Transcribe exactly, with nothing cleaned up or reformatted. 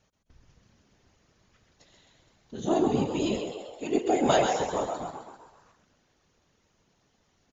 Зомби-мир или поймай собаку.